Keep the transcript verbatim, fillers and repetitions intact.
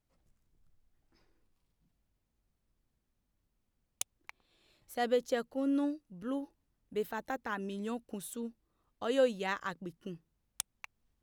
Sebechekunu blue befatata million kunsu oyoya akpikun.